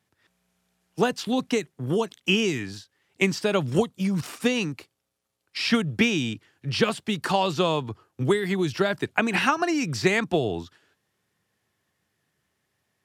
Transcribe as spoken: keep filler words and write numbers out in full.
Let's look at what is instead of what you think should be just because of where he was drafted. I mean, how many examples